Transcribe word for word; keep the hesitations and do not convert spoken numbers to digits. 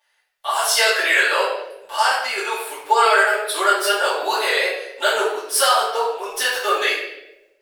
Asia క్రీడలో భారతీయులు football ఆడడం చూడొచ్చన్న ఊహే నన్ను ఉత్సాహంతో ముంచెత్తుతోంది.